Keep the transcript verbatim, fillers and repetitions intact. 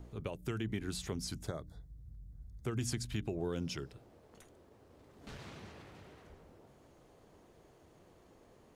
about thirty meters from Suthep. thirty-six people were injured.